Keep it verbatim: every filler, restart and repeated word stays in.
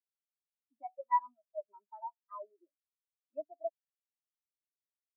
Ya quedaron nuestras lámparas ahí dentro. Y ese proceso